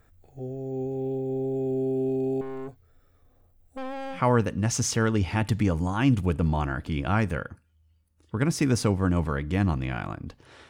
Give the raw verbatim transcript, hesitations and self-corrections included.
power that necessarily had to be aligned with the monarchy either. We're going to see this over and over again on the island.